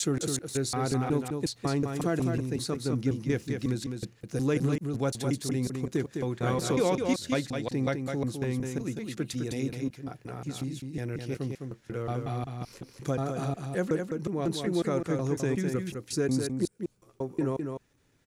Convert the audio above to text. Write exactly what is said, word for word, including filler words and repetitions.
This odd and no, it's fine. Try to think some of them give gift. Give is the late what's tweeting put their vote out. So all these like lighting like columns saying expertise and he's energy from from but every every once we work out people say you know you know